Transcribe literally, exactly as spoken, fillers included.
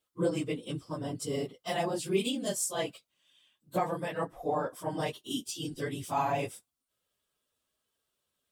really been implemented. And I was reading this like government report from like eighteen thirty-five